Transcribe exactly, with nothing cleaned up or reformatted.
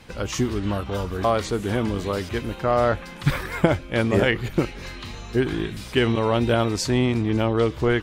a shoot with Mark Wahlberg. All I said to him was like, get in the car and like yeah. give him the rundown of the scene, you know, real quick.